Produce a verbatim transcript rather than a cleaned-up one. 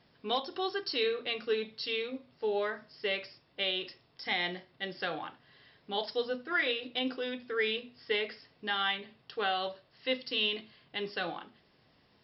Multiples of two include two, four, six, eight, ten, and so on. Multiples of three include three, six, nine, twelve, fifteen, and so on.